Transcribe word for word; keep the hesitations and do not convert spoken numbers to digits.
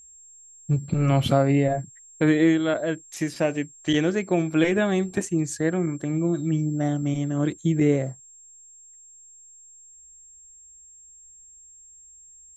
No sabía. Eh, la- eh, si- o sea, si- Siéndote completamente sincero, no tengo ni la menor idea.